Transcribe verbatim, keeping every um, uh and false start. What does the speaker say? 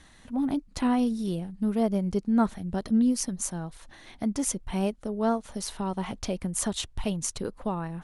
One entire year Noureddin did nothing but amuse himself and dissipate the wealth his father had taken such pains to acquire.